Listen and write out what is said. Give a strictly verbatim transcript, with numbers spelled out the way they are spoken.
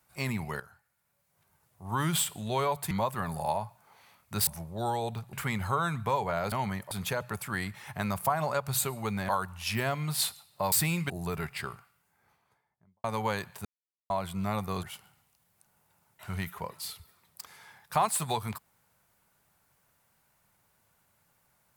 anywhere. Ruth's loyalty mother-in-law, this world between her and Boaz, Naomi, in chapter three, and the final episode when they are gems of scene literature. And by the way, to the knowledge, none of those who he quotes. Constable concludes